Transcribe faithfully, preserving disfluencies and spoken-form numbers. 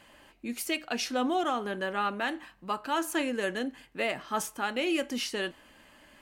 Yüksek aşılama oranlarına rağmen vaka sayılarının ve hastaneye yatışların